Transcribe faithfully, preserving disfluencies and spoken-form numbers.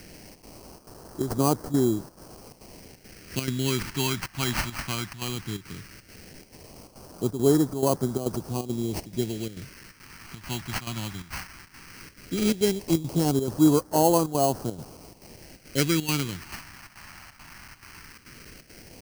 is not used by more historic places called toilet paper. But the way to go up in God's economy is to give away, to focus on others. Even in Canada, if we were all on welfare, every one of us,